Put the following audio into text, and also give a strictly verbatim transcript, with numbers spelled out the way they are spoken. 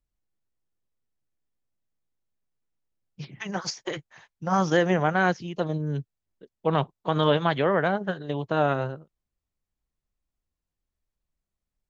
No sé, no sé, mi hermana así también, bueno, cuando es mayor, ¿verdad? Le gusta,